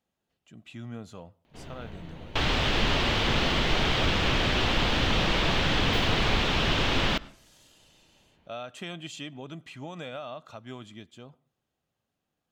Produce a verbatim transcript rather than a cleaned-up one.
좀 비우면서 살아야 된다고. 아, 최현주 씨, 뭐든 비워내야 가벼워지겠죠.